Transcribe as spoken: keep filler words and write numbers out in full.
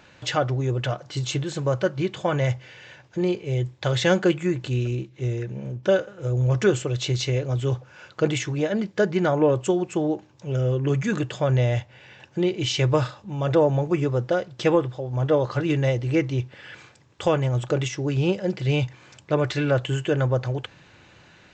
차 두고 여보다 지치도서 봤다 디톤에 아니 다샹가 유기 다 모토스로 체체 가서 근데 슈기 아니 다 디나로 조조 로규기 톤에 아니 셰바 마도 망고 여보다 개버도 파 마도 거리네 되게디 톤에 가서 근데 슈기 안트리 라마틀라 투즈도나 바탕고